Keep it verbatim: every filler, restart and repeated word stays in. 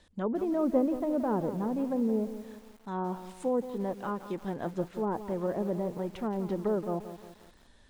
Nobody knows anything about it, not even the uh, fortunate occupant of the flat they were evidently trying to burgle.